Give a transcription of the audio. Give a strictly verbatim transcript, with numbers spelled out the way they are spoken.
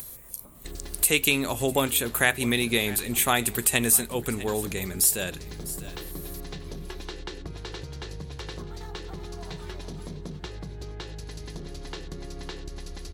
taking a whole bunch of crappy minigames and trying to pretend it's an open world game instead.